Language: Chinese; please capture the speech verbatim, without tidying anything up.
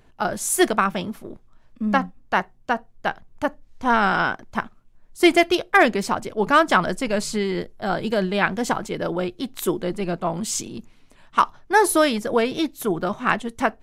呃四个八分音符，哒哒哒哒哒哒哒。所以在第二个小节，我刚刚讲的这个是呃一个两个小节的为一组的这个东西。好，那所以为一组的话，就它